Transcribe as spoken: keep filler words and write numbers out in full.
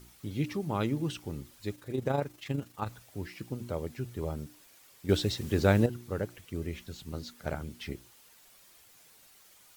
یہ چھُ مایوس کُن زِ خریدار چھِنہٕ اتھ کوٗششہِ کُن توجہ دِوان یۄس أسۍ ڈیزاینر پروڈکٹ کیوریشنس منٛز کران چھِ۔